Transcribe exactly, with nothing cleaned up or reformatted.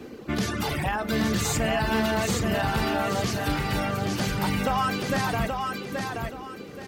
I haven't said enough. I thought that I thought that I